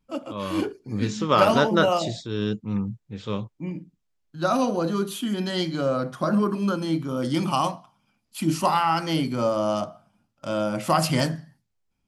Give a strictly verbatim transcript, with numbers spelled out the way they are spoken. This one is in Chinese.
呃，没事吧？然那那其后呢，实，嗯，你说，嗯，然后我就去那个传说中的那个银行去刷那个呃刷钱。